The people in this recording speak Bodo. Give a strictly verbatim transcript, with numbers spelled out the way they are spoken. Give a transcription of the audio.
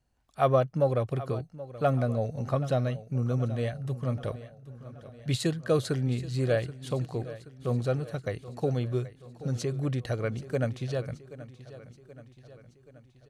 आबाद मावग्राफोरखौ लांदाङाव ओंखाम जानाय नुनो मोननाया दुखुनांथाव। बिसोर गावसोरनि जिराय समखौ रंजानो थाखाय खमैबो मोनसे गुदि थाग्रानि गोनांथि जागोन।